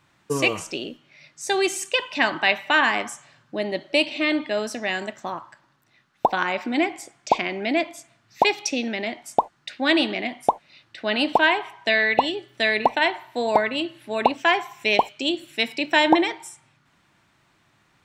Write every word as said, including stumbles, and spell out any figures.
sixty, so we skip count by fives when the big hand goes around the clock. Five minutes, ten minutes, fifteen minutes, twenty minutes, twenty-five, thirty, thirty-five, forty, forty-five, fifty, fifty-five minutes.